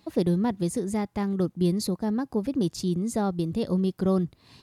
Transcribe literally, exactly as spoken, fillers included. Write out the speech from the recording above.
phải đối mặt với sự gia tăng đột biến số ca mắc covid mười chín do biến thể Omicron.